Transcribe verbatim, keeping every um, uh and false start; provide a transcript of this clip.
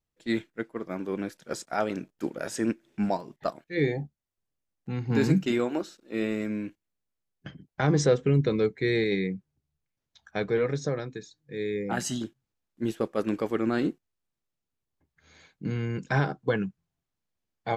aquí recordando nuestras aventuras en Malta. Sí. Entonces, ¿en Ujú. qué íbamos? Em, Ah, me estabas preguntando que algo de los restaurantes. ah, Eh, sí, mis papás nunca fueron ahí. mm, ah, bueno,